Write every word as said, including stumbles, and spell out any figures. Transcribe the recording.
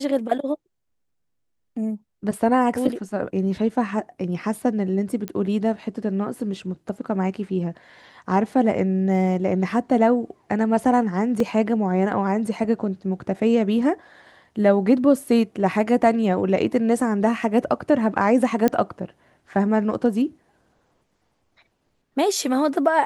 يشغل بالهم. امم بس انا عكسك قولي. في صر- يعني شايفه ح... يعني حاسه ان اللي انتي بتقوليه ده في حته النقص مش متفقه معاكي فيها. عارفه، لان لان حتى لو انا مثلا عندي حاجه معينه او عندي حاجه كنت مكتفيه بيها، لو جيت بصيت لحاجه تانية ولقيت الناس عندها حاجات اكتر هبقى عايزه حاجات اكتر. فاهمه النقطه دي؟ ماشي، ما هو ده بقى